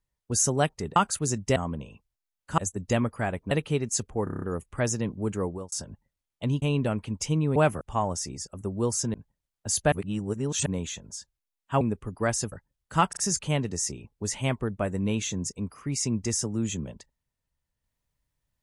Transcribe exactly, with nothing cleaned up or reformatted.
was selected. Cox was a nominee as the Democratic dedicated supporter of President Woodrow Wilson, and he campaigned on continuing however policies of the Wilson, especially nations. However, the progressive Cox's candidacy was hampered by the nation's increasing disillusionment